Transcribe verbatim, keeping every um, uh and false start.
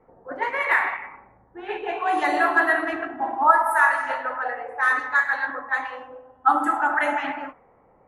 हो जाएगा ना। फिर देखो येलो कलर में तो बहुत सारे येलो कलर है, साड़ी का कलर होता है, हम जो कपड़े पहनते हैं